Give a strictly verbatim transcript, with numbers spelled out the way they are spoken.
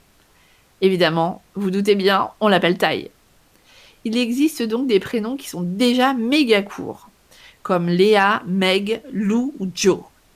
Évidemment, vous doutez bien, on l'appelle Ty. Il existe donc des prénoms qui sont déjà méga courts, comme Léa, Meg, Lou ou Joe.